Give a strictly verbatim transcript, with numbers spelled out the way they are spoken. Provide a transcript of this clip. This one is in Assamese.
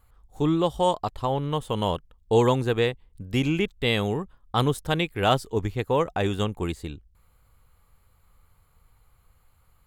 ষোল্লশ আঠাৱন্ন চনত ঔৰংজেবে দিল্লীত তেওঁৰ আনুষ্ঠানিক ৰাজ অভিষেকৰ আয়োজন কৰিছিল।